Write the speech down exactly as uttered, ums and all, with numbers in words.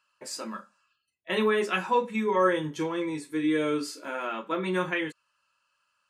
next summer. Anyways, I hope you are enjoying these videos. Uh, let me know how you're